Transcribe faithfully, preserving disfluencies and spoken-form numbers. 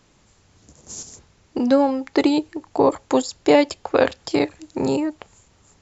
дом три корпус пять квартиры нет